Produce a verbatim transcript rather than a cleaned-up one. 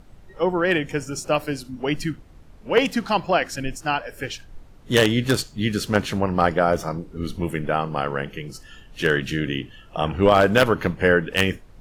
overrated because the stuff is way too, way too complex and it's not efficient. Yeah, you just you just mentioned one of my guys on who's moving down my rankings, Jerry Jeudy, um, who I had never compared any